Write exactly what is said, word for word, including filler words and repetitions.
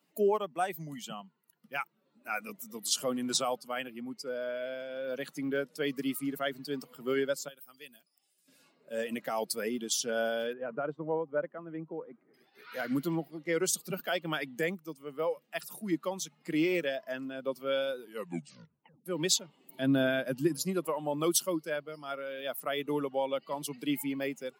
koren blijft moeizaam. Ja, nou, dat, dat is gewoon in de zaal te weinig. Je moet uh, richting de twee, drie, vier, vijfentwintig wil je wedstrijden gaan winnen. Uh, in de K L twee. Dus uh, ja, daar is nog wel wat werk aan de winkel. Ik, ja, ik moet hem nog een keer rustig terugkijken. Maar ik denk dat we wel echt goede kansen creëren. En uh, dat we ja, veel missen. En uh, het is niet dat we allemaal noodschoten hebben. Maar uh, ja, vrije doorloopballen, kans op drie, vier meter.